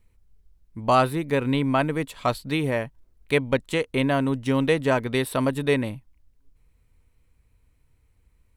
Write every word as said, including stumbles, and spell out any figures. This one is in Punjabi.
ਬਾਜ਼ੀਗਰਨੀ ਮਨ ਵਿਚ ਹੱਸਦੀ ਹੈ ਕਿ ਬੱਚੇ ਇਨ੍ਹਾਂ ਨੂੰ ਜਿਊਂਦੇ ਜਾਗਦੇ ਸਮਝਦੇ ਨੇ.